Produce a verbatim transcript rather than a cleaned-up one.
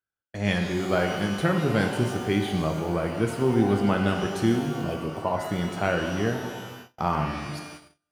Man, dude, like, in terms of anticipation level, like, this movie was my number two, like, across the entire year. Um,